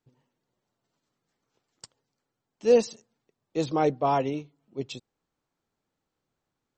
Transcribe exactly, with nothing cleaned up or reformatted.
This is my body, which is